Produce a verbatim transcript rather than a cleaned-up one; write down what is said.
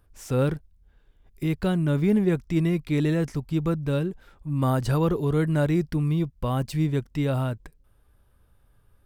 Sir, एका नवीन व्यक्तीने केलेल्या चुकीबद्दल माझ्यावर ओरडणारी तुम्ही पाचवी व्यक्ती आहात.